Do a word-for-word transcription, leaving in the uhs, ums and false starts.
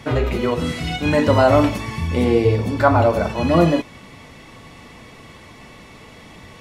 de que yo y me tomaron eh, un camarógrafo, ¿no? Y me